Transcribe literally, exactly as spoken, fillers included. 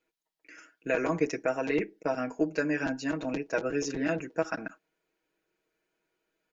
La langue était parlée par un groupe d'Amérindiens dans l'État brésilien du Paraná.